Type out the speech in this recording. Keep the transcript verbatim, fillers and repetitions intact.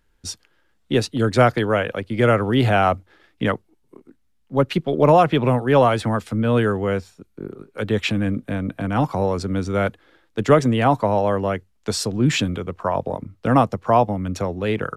Yes, you're exactly right. Like you get out of rehab, you know, what people, what a lot of people don't realize who aren't familiar with addiction and, and, and alcoholism is that the drugs and the alcohol are like the solution to the problem. They're not the problem until later.